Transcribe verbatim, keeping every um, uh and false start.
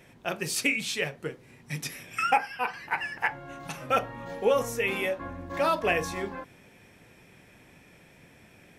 of the Sea Shepherd. We'll see you. God bless you.